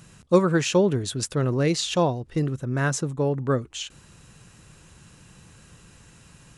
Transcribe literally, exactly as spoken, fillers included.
Over her shoulders was thrown a lace shawl pinned with a massive gold brooch.